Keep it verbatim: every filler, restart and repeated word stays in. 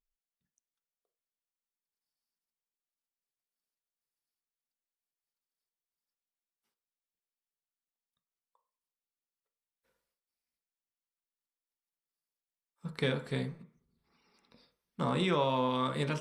Ok, ok. No, io in realtà